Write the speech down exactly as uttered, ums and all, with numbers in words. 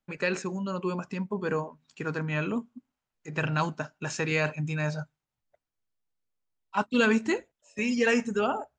mitad del segundo no tuve más tiempo, pero quiero terminarlo. Eternauta, la serie argentina esa. Ah, ¿tú la viste? Sí, ¿ya la viste toda?